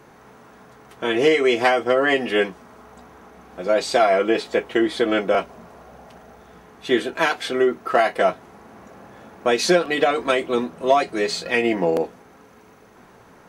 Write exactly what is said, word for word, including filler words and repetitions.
And here we have her engine. As I say, a Lister two-cylinder. She was an absolute cracker. They certainly don't make them like this anymore.